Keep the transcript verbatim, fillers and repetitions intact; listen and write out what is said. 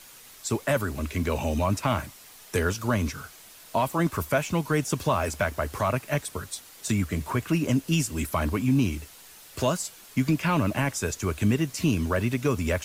so everyone can go home on time. There's Grainger, offering professional-grade supplies backed by product experts so you can quickly and easily find what you need. Plus, you can count on access to a committed team ready to go the extra